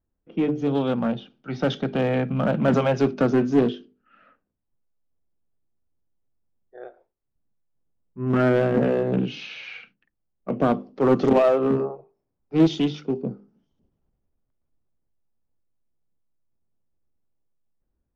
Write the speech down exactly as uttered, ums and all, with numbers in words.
que ia desenvolver mais. Por isso acho que até é mais ou menos o que estás a dizer. Yeah. Mas, opá, por outro lado, diz, diz, desculpa.